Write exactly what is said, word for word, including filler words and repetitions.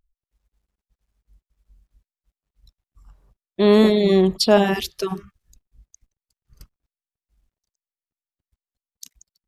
Mm, certo.